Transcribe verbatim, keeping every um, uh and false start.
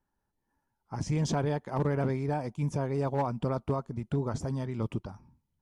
Hazien sareak aurrera begira ekintza gehiago antolatuak ditu gaztainari lotuta.